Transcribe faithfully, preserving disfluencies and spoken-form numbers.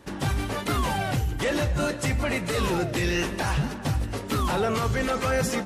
गेले तो चिपड़ी दिलु दिलटा अल नबीन बयसी